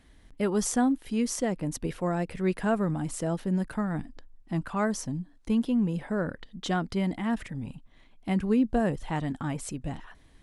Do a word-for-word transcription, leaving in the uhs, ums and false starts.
It was some few seconds before I could recover myself in the current, and Carson, thinking me hurt, jumped in after me, and we both had an icy bath.